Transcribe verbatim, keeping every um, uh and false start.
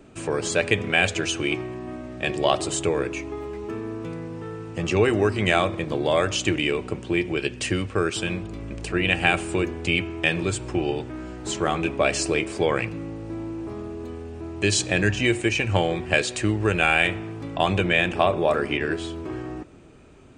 for a second master suite and lots of storage. Enjoy working out in the large studio, complete with a two-person and three and a half foot deep endless pool surrounded by slate flooring. This energy-efficient home has two Rinnai on-demand hot water heaters,